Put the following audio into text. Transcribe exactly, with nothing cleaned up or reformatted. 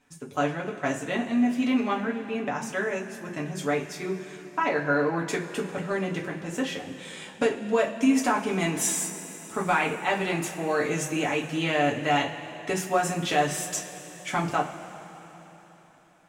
It's the pleasure of the president, and if he didn't want her to be ambassador, it's within his right to fire her or to, to put her in a different position. But what these documents provide evidence for is the idea that this wasn't just Trump thought